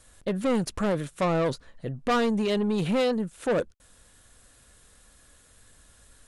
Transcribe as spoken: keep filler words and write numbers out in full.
Advance private files and bind the enemy hand and foot.